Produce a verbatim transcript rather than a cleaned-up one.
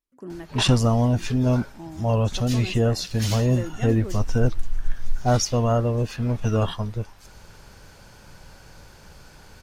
بیش از زمان فیلم ماراتن یکی از فیلم های هری پاتر هست و به علاوه فیلم پدرخوانده